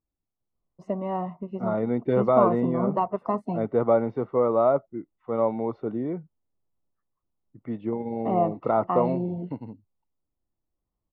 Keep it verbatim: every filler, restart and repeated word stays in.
Essa é a minha refeição Aí no principal, assim, não intervalinho, dá pra ficar no sem. intervalinho você foi lá, pe- foi no almoço ali e pediu É, um pratão. aí